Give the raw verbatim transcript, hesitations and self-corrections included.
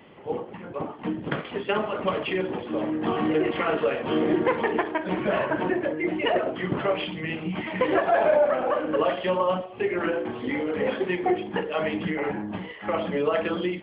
Well, it sounds like quite a cheerful song. Let me translate. You crushed me like your last cigarette. You extinguished, I mean, you crushed me like a leaf.